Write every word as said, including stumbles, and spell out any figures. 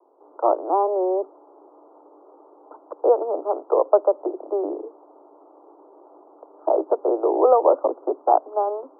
ก่อนหน้านี้ยังเห็นทำตัวปกติดีใครจะไปรู้เราว่าเขาคิดแบบนั้น